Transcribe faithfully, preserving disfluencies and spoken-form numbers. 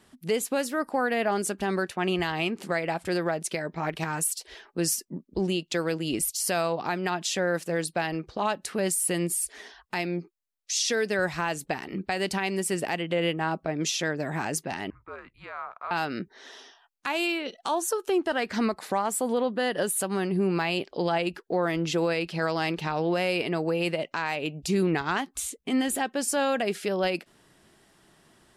This was recorded on September twenty-ninth, right after the Red Scare podcast was leaked or released. So I'm not sure if there's been plot twists since. I'm sure there has been. By the time this is edited and up, I'm sure there has been. But yeah. Um, I also think that I come across a little bit as someone who might like or enjoy Caroline Calloway in a way that I do not in this episode. I feel like